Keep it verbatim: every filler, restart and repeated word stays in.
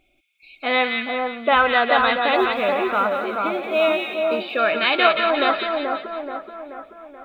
And I found out that my friend's hair got his hair is short, and I don't know nothing.